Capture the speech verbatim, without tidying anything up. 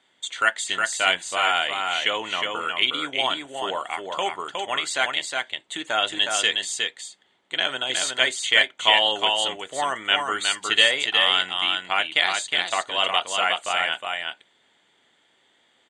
Treks in Sci-Fi, show number eighty-one for October twenty-second, two thousand six. Gonna have a nice have a Skype nice chat Skype call, call with some with forum some members, members today, today on, on the podcast. podcast. Gonna talk a lot about, about sci-fi. sci-fi.